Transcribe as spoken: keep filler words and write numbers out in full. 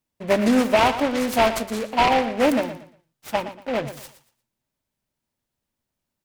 The new Valkyries are to be all women from Earth.